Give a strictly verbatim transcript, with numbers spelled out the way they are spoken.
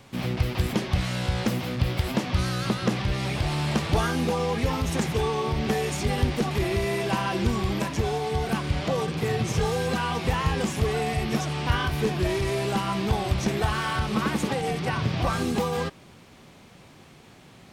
Cuando Orión se esconde, siento que la luna llora, porque el sol ahoga los sueños, hace de la noche la más bella. Cuando